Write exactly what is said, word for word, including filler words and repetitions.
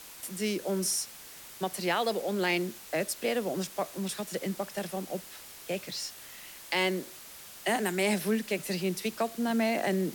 die ons materiaal dat we online uitspreiden, we onderschatten de impact daarvan op kijkers. En eh, naar mijn gevoel kijkt er geen twee katten naar mij. En